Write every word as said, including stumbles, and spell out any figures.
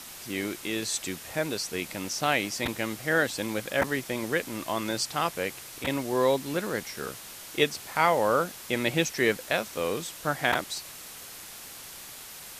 Matthew is stupendously concise in comparison with everything written on this topic in world literature. Its power in the history of ethos, perhaps,